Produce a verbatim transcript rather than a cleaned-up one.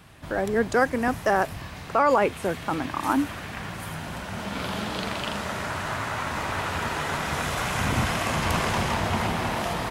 Right here, dark enough that car lights are coming on.